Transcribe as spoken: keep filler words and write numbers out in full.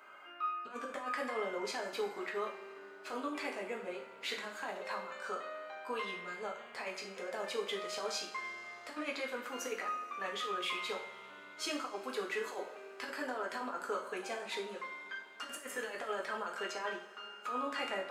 马格达看到了楼下的救护车，房东太太认为是他害了汤马克，故意隐瞒了他已经得到救治的消息。他为这份负罪感难受了许久。幸好不久之后，他看到了汤马克回家的身影。他再次来到了汤马克家里，房东太太